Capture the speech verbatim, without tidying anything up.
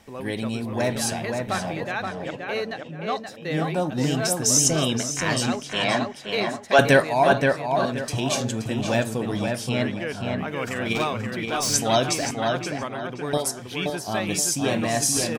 creating a website, website. In not theory, the links the same as you can, but there are there are limitations within Webflow where you can create slugs that slugs that um, the C M S